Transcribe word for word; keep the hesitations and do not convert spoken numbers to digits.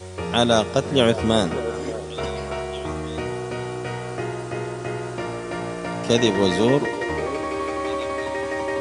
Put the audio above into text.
على قتل عثمان. كذب وزور